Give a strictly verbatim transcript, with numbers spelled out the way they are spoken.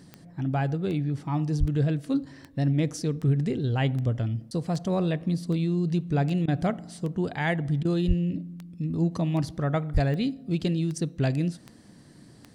And by the way, if you found this video helpful, then make sure to hit the like button. So first of all, let me show you the plugin method. So to add video in WooCommerce product gallery, we can use a plugin.